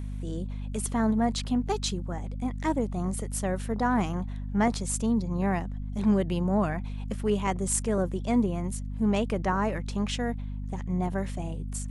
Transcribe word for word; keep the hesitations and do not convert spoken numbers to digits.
is found much Campeche wood and other things that serve for dyeing, much esteemed in Europe, and would be more if we had the skill of the Indians, who make a dye or tincture that never fades.